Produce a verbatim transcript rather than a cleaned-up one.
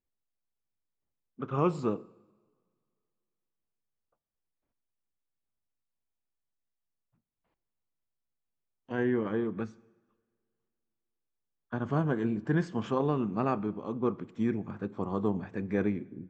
بتهزر. ايوه ايوه بس انا فاهمك، التنس ما شاء الله الملعب بيبقى اكبر بكتير ومحتاج فرهده ومحتاج جري،